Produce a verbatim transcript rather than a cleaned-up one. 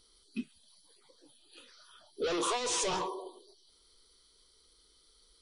والخاصة